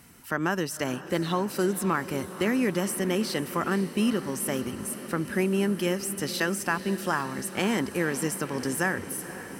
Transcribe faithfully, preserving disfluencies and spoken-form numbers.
For Mother's Day, then Whole Foods Market. They're your destination for unbeatable savings, from premium gifts to show-stopping flowers and irresistible desserts.